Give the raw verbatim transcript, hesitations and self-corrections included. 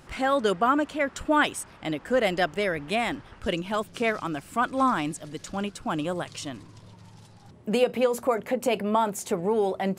upheld Obamacare twice, and it could end up there again, putting health care on the front lines of the twenty twenty election. The appeals court could take months to rule, and